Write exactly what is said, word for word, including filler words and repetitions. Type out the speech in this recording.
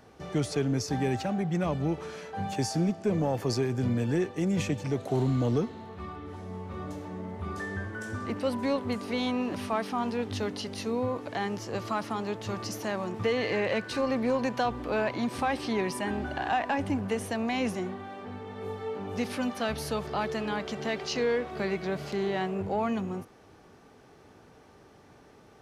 gösterilmesi gereken bir bina. Bu kesinlikle muhafaza edilmeli, en iyi şekilde korunmalı. It was built between five hundred thirty-two and five hundred thirty-seven. They actually built it up in five years, and I, I think that's amazing. Different types of art and architecture, calligraphy and ornaments.